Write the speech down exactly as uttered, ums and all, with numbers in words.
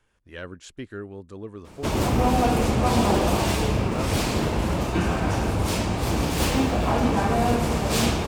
The average speaker will deliver the full.